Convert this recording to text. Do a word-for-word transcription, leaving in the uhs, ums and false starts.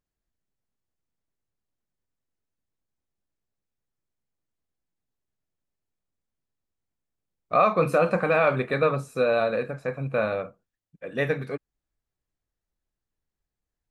اه كنت سألتك عليها قبل كده، بس آه، لقيتك ساعتها انت لقيتك بتقول